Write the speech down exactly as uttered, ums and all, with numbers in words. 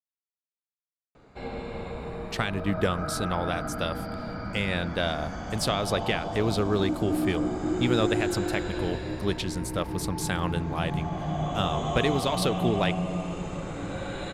trying to do dunks and all that stuff. And uh, and so I was like, yeah, it was a really cool feel, even though they had some technical glitches and stuff with some sound and lighting. Um, but it was also cool, like,